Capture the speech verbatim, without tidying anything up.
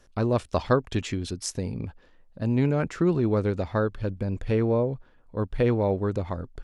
I left the harp to choose its theme, and knew not truly whether the harp had been Peiwoh, or Peiwoh were the harp.